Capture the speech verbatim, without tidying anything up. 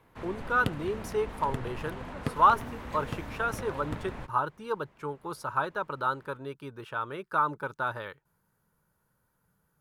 उनका namesake foundation स्वास्थ्य और शिक्षा से वंचित भारतीय बच्चों को सहायता प्रदान करने की दिशा में काम करता है।